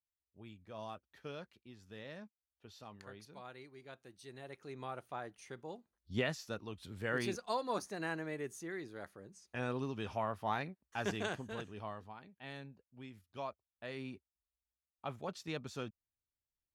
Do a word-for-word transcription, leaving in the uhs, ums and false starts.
We got Kirk is there for some Kirk's reason. Body. We got the genetically modified Tribble. Yes, that looks very... Which is almost an animated series reference. And a little bit horrifying, as in completely horrifying. And we've got a... I've watched the episode